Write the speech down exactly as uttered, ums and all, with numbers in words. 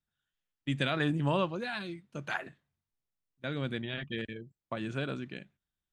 Literal, es ni modo, pues ya, y total. De algo me tenía que fallecer, así que.